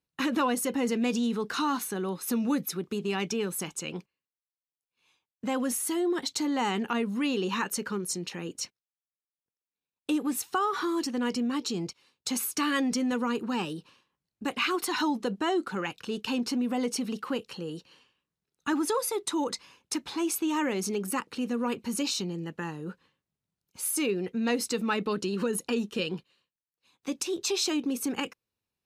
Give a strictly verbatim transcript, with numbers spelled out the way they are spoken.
though I suppose a medieval castle or some woods would be the ideal setting. There was so much to learn I really had to concentrate. It was far harder than I'd imagined to stand in the right way, but how to hold the bow correctly came to me relatively quickly. I was also taught to place the arrows in exactly the right position in the bow. Soon, most of my body was aching. The teacher showed me some exercises